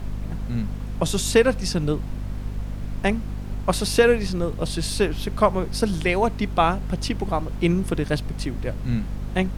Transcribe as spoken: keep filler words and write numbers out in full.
Mm. Og så sætter de sig ned, ikke? Og så sætter de sig ned, og så, så, så, kommer, så laver de bare partiprogrammet inden for det respektive der. Mm. Ikke?